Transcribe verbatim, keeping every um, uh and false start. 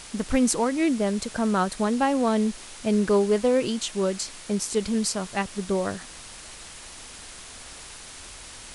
The prince ordered them to come out one by one and go whither each would, and stood himself at the door.